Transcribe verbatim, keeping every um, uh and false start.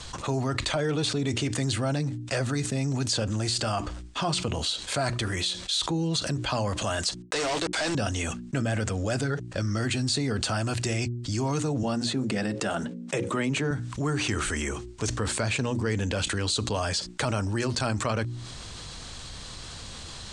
who work tirelessly to keep things running, everything would suddenly stop. Hospitals, factories, schools, and power plants, they all depend on you. No matter the weather, emergency, or time of day, you're the ones who get it done. At Grainger, we're here for you with professional-grade industrial supplies. Count on real-time product